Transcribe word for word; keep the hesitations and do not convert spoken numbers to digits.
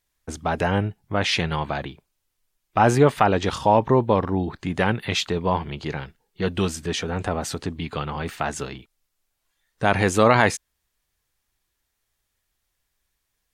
از بدن و شناوری. بعضیا فلج خواب رو با روح دیدن اشتباه میگیرن یا دزدیده شدن توسط بیگانه های فضایی. در هزار و هشتصد